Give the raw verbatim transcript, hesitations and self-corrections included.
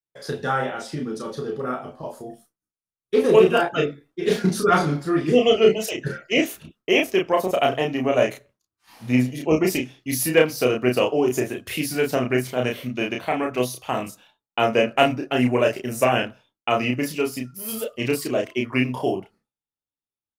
to die as humans until they put out a potful. If they well, did that like, in two thousand three, no, no, no. Listen, if if they brought us an ending where like these, well, basically you see them celebrate, or oh, it's a pieces of celebration, and then the, the camera just pans, and then and and you were like in Zion, and you basically just see you just see like a green code.